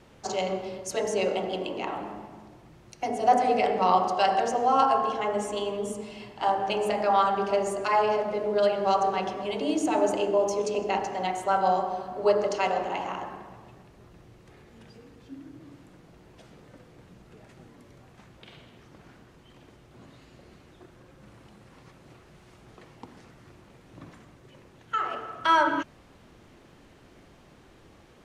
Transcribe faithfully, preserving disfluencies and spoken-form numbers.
swimsuit and evening gown. And so that's how you get involved, but there's a lot of behind the scenes um, things that go on because I have been really involved in my community, so I was able to take that to the next level with the title that I had. Hi. Um,